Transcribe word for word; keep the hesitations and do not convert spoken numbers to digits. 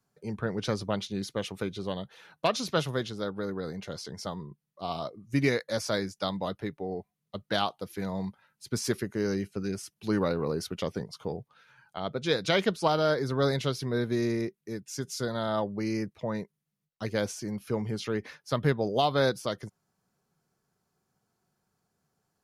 imprint, which has a bunch of new special features on it. A bunch of special features that are really, really interesting. Some uh, video essays done by people about the film specifically for this Blu-ray release, which I think is cool. Uh, but yeah, Jacob's Ladder is a really interesting movie. It sits in a weird point, I guess, in film history. Some people love it. It's like